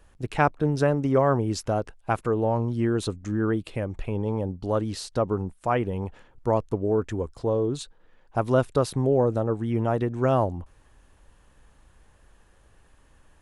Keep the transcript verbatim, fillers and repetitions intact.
The captains and the armies that, after long years of dreary campaigning and bloody stubborn fighting, brought the war to a close, have left us more than a reunited realm.